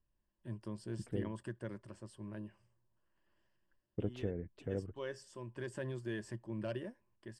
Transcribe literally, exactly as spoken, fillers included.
Entonces, Ok, digamos que te retrasas un año. pero Y, de- chévere, y chévere. porque- después son tres años de secundaria, que es